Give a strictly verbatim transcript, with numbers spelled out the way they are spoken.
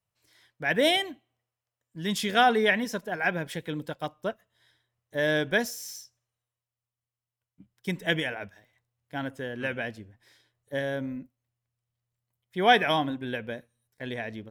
بعدين لانشغالي يعني صرت العبها بشكل متقطع، أه بس كنت ابي العبها، كانت لعبه عجيبه. في وايد عوامل باللعبه تخليها عجيبه